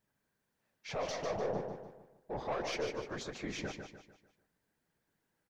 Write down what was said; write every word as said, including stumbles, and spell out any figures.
shall trouble, or hardship, or persecution,